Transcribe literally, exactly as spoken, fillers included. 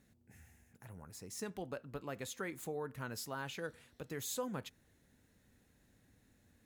I don't want to say simple, but but like a straightforward kind of slasher. But there's so much